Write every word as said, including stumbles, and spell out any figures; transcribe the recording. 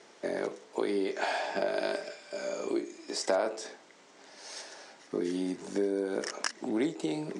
uh, we uh, we start with the greeting